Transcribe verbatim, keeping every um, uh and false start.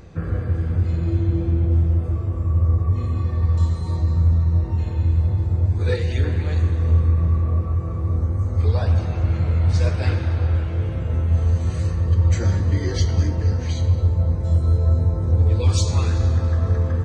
Were they hearing me? The light. Is that them? Try and de-escalate theirs. You lost time.